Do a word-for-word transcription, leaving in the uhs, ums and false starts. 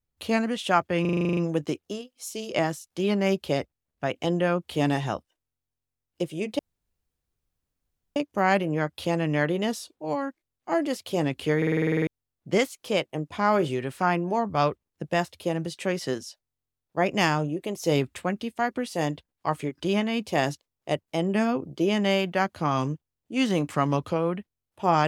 Cannabis shopping with the E C S D N A Kit by EndoCanna Health. If you take pride in your canna nerdiness or are just canna curious, this kit empowers you to find more about the best cannabis choices. Right now, you can save twenty-five percent off your D N A test at endo D N A dot com using promo code P O